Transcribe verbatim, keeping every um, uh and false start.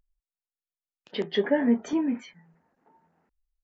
Джиган и Тимати?